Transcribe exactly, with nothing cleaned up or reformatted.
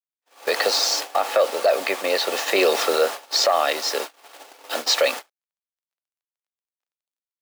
because I felt that that would give me a sort of feel for the size of, and strength